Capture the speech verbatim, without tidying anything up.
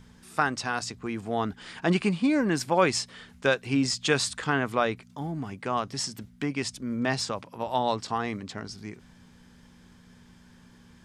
fantastic, we've won. And you can hear in his voice that he's just kind of like, oh my God, this is the biggest mess up of all time in terms of the